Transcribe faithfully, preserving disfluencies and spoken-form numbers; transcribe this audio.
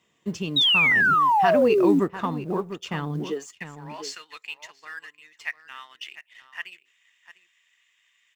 Time. How do we overcome we work, overcome challenges? Work challenges? We're also looking to learn a new technology. How do you